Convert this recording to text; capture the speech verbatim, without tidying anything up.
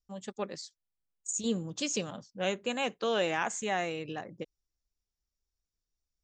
mucho por eso. Sí, muchísimos. Eh, Tiene de todo de Asia, de, la- de